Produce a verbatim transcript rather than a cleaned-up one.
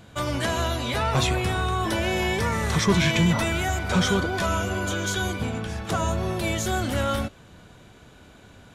阿雪，他说的是真的，他说的。